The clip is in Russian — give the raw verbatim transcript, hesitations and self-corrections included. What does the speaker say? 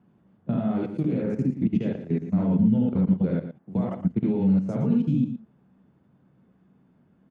История российской печати знала много-много важных переломных событий.